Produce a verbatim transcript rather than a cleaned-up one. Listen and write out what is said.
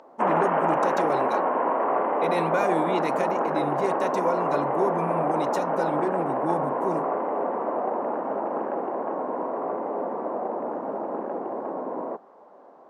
ɗiɗi lobbudu tatewal ngal. Eɗen mbawi wiide kadi eɗen jiya tatewal ngal goobu mum woni caggal mbeɗungu goobu puru.